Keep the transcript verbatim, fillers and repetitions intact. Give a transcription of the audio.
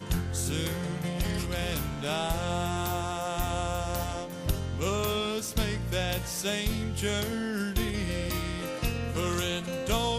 Soon you and I must make that same journey. For in